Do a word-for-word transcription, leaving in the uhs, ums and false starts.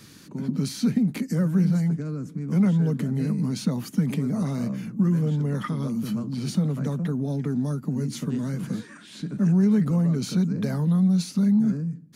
the sink, everything. And I'm looking at myself thinking, I, Reuven Merhav, the son of Doctor Walter Markowitz from Haifa, I'm really going to sit down on this thing?